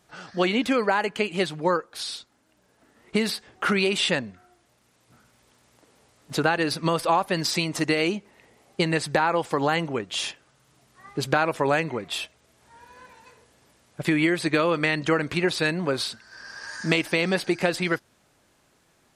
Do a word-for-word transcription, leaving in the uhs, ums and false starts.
Well, you need to eradicate his works, his creation. So that is most often seen today in this battle for language. This battle for language. A few years ago, a man, Jordan Peterson, was made famous because he